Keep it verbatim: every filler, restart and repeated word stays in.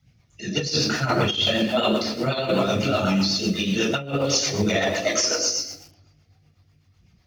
This approach then helped railroad lines to be developed throughout Texas.